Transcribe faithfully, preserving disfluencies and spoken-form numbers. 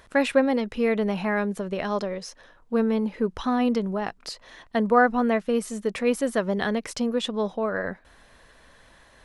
Fresh women appeared in the harems of the elders, women who pined and wept, and bore upon their faces the traces of an unextinguishable horror.